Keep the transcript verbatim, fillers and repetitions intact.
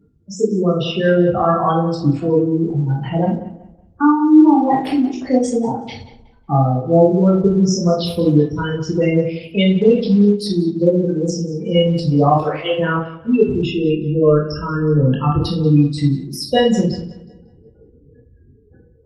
Something you want to share with our audience before we uh, head out? Um, no, that pretty much clears it up. Uh, well, we want to thank you so much for your time today, and thank you to those that are listening in to the Author Hangout. We appreciate your time and opportunity to spend some time